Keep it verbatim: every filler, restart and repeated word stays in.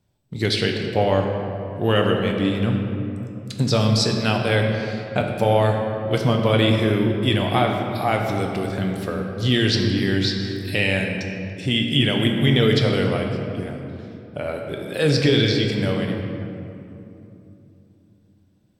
You go straight to the bar, wherever it may be, you know? And so I'm sitting out there at the bar with my buddy who, you know, I've I've lived with him for years and years, and he, you know, we, we know each other like, you know, uh, as good as you can know anyone.